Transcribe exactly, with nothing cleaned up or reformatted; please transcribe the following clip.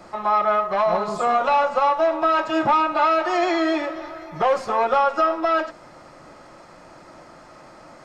আমার গৌসুল আজম মাঝি ভান্ডারী, গৌসুল আজম মাঝি